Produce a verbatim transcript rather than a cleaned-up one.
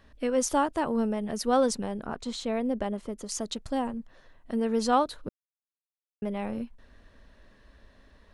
It was thought that women as well as men ought to share in the benefits of such a plan, and the result was preliminary.